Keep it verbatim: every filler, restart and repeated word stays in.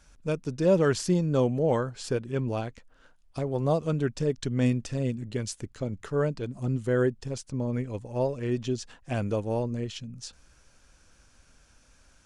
"That the dead are seen no more," said Imlac, "I will not undertake to maintain against the concurrent and unvaried testimony of all ages and of all nations."